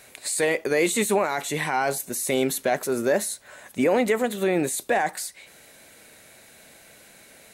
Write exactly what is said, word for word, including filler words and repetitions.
say, the H T C One actually has the same specs as this. The only difference between the specs